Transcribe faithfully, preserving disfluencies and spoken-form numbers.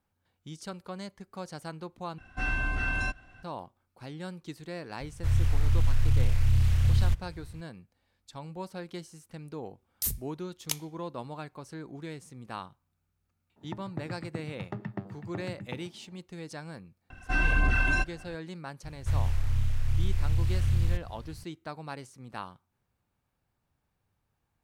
이천 건의 특허 자산도 포함해서 관련 기술의 라이센스 공유도 받게 돼 호샤파 교수는 정보 설계 시스템도 모두 중국으로 넘어갈 것을 우려했습니다. 이번 매각에 대해 구글의 에릭 슈미트 회장은 삼일 미국에서 열린 만찬에서 미 당국의 승인을 얻을 수 있다고 말했습니다.